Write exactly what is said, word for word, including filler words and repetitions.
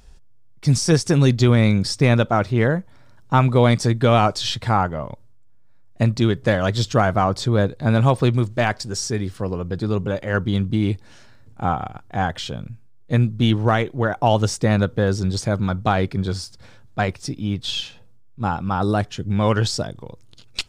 consistently doing stand-up out here, I'm going to go out to Chicago and do it there. Like just drive out to it and then hopefully move back to the city for a little bit, do a little bit of Airbnb uh, action and be right where all the stand-up is and just have my bike and just bike to each, my, my electric motorcycle.